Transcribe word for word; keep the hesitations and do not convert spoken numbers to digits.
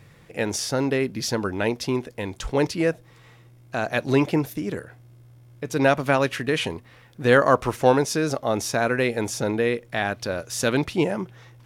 and Sunday, December nineteenth and twentieth uh, at Lincoln Theater. It's a Napa Valley tradition. There are performances on Saturday and Sunday at uh, seven p.m.